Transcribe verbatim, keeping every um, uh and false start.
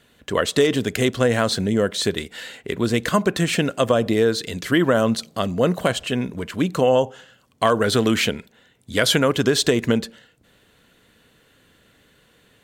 to our stage at the Kaye Playhouse in New York City. It was a competition of ideas in three rounds on one question, which we call our resolution. Yes or no to this statement: